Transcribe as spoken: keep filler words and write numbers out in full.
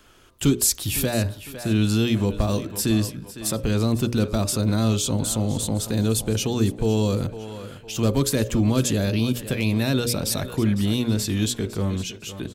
tout ce qu'il fait. Je veux dire, il va parler, ça présente tout le personnage, son, son, son stand-up special est pas... Euh, je trouvais pas que c'était too much, il y a rien qui traînait, là, ça, ça coule bien, là, c'est juste que comme... Je, je,